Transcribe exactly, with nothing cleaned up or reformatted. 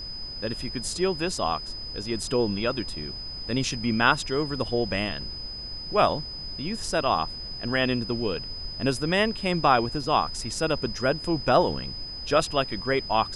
that if he could steal this ox, as he had stolen the other two, then he should be master over the whole band. Well, the youth set off, and ran into the wood, and as the man came by with his ox, he set up a dreadful bellowing, just like a great ox